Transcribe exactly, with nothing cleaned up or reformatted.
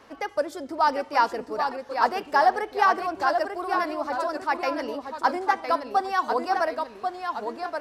ಪರಿಶುದ್ಧವಾಗಿರುತ್ತೆ ಆ ಕರ್ಪೂರ. ಅದೇ ಕಲಬರಕಿ ಆಗಿರುವಂತಹ ಕರ್ಪೂರವನ್ನು ನೀವು ಹಚ್ಚುವಂತಹ ಟೈಮ್ನಲ್ಲಿ ಅದರಿಂದ ಕಪ್ಪನೆಯ ಹೊಗೆ ಬರ ಕಪ್ಪನೆಯ ಹೊಗೆ